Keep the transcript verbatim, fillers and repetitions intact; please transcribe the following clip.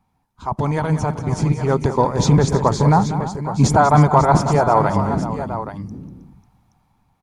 Japoniarrentzat bizirik irauteko ezinbestekoa zena, Instagrameko argazkia da orain.